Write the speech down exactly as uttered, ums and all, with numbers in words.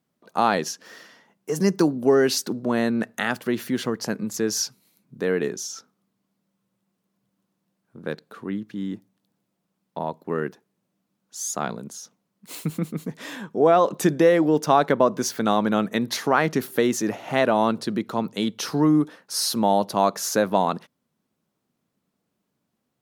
eyes. Isn't it the worst when after a few short sentences, there it is? That creepy, awkward silence. Well, today we'll talk about this phenomenon and try to face it head on to become a true small talk savant.